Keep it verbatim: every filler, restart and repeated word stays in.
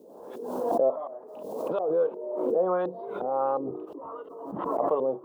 Yeah. It's all good. Anyways, um, I'll put a link